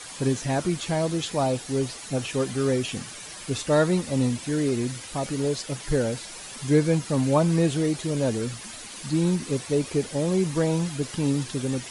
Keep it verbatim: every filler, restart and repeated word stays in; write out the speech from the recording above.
but its happy childish life was of short duration. The starving and infuriated populace of Paris, driven from one misery to another, deemed if they could only bring the king to the